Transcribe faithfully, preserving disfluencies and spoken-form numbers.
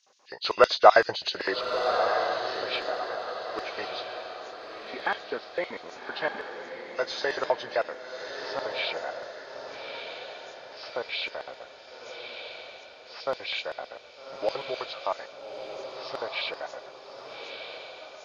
So let's dive into today's which means she acts just feigning, pretending. Let's say it all together. Sunshine. Sunshine. Sunshine. One more time. Sunshine.